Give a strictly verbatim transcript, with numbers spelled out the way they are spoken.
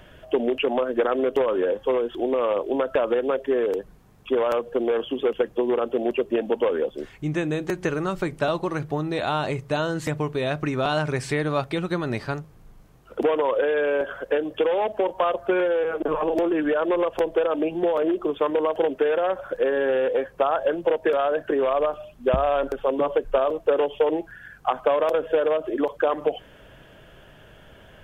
Esto es mucho más grande todavía. Esto es una, una cadena que, que va a tener sus efectos durante mucho tiempo todavía. ¿Sí? Intendente, ¿el terreno afectado corresponde a estancias, propiedades privadas, reservas? ¿Qué es lo que manejan? Bueno, eh, entró por parte de los bolivianos en la frontera mismo, ahí cruzando la frontera, eh, está en propiedades privadas ya empezando a afectar, pero son hasta ahora reservas y los campos